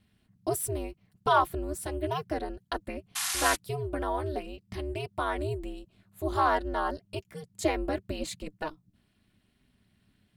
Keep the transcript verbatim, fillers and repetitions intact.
ਉਸਨੇ ਭਾਫ਼ ਨੂੰ ਸੰਘਣਾ ਕਰਨ ਅਤੇ ਵੈਕਿਊਮ ਬਣਾਉਣ ਲਈ ਠੰਡੇ ਪਾਣੀ ਦੀ ਫੁਹਾਰ ਨਾਲ ਇੱਕ ਚੈਂਬਰ ਪੇਸ਼ ਕੀਤਾ।